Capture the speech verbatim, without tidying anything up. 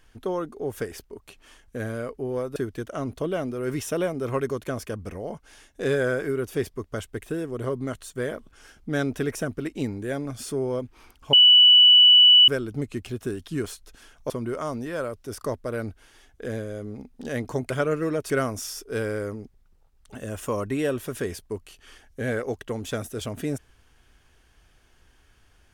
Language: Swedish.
org och Facebook. Eh, och det ser ut i ett antal länder och i vissa länder har det gått ganska bra eh, ur ett Facebook-perspektiv och det har mötts väl. Men till exempel i Indien så har väldigt mycket kritik just som du anger att det skapar en eh, en konkurrens. Här har rullat konkurrens eh, fördel för Facebook eh, och de tjänster som finns.